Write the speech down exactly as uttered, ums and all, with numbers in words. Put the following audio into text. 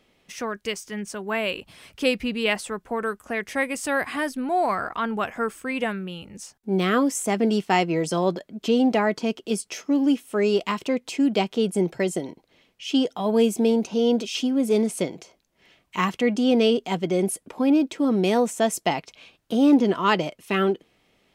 short distance away. K P B S reporter Claire Trageser has more on what her freedom means. Now seventy-five years old, Jane Dartick is truly free after two decades in prison. She always maintained she was innocent. After D N A evidence pointed to a male suspect and an audit found